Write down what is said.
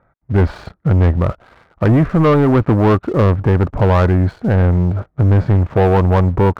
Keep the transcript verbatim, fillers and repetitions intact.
this enigma. Are you familiar with the work of David Paulides and the Missing four one one book